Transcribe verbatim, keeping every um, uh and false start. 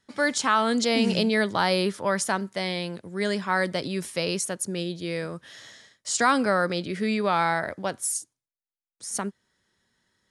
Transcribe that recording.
super challenging mm-hmm. in your life or something really hard that you've faced that's made you stronger or made you who you are? What's some